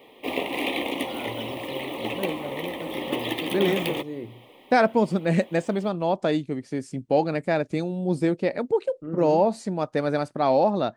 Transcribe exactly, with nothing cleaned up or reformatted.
Beleza. Cara, pronto, né? Nessa mesma nota aí que eu vi que você se empolga, né, cara? Tem um museu que é, é um pouquinho uhum. próximo até, mas é mais pra orla,